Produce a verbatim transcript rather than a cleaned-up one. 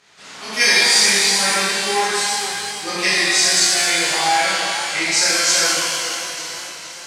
Okay, this is Michael Ford, located in Cincinnati, Ohio, eight seven seven